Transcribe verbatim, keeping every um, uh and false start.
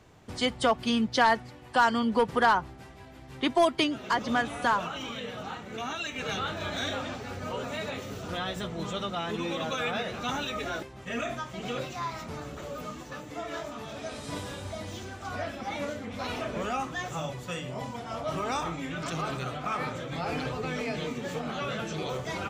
चित चौकी इंचार्ज कानून गोपुरा। रिपोर्टिंग अजमल शाह। ऐसे पूछो तो कहाँ लेके जाता है? कहाँ लेके जाता है? हाँ सही।